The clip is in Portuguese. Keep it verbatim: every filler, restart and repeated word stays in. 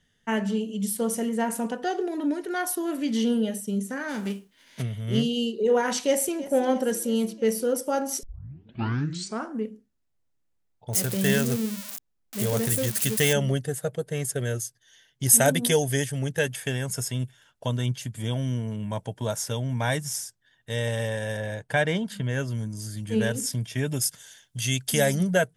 e de socialização, tá todo mundo muito na sua vidinha, assim, sabe? Uhum. E eu acho que esse encontro, assim, entre pessoas pode ser, sabe? Com É bem, certeza. bem Eu acredito que interessante, tenha assim. muito essa potência mesmo. E sabe que Uhum. eu vejo muita diferença, assim, quando a gente vê um- uma população mais é, carente mesmo, nos- em diversos Sim. sentidos, de que Uhum. ainda